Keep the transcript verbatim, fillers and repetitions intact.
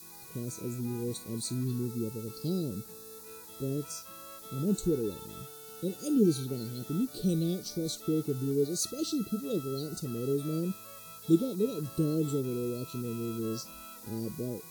cast as the worst M C U movie of all time. But I'm on Twitter right now, and I knew this was going to happen. You cannot trust critic reviewers, especially people like Rotten Tomatoes, man. They got they got dogs over there watching their movies. Uh, but